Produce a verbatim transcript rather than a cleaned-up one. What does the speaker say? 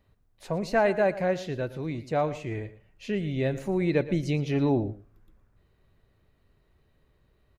从下一代开始的族语教学是语言复育的必经之路。